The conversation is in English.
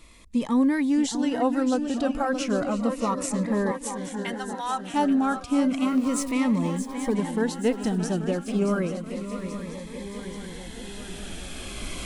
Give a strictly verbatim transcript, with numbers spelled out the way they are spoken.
The owner usually overlooked the departure of the flocks and herds, and the mob had marked him and his family for the first victims of their fury.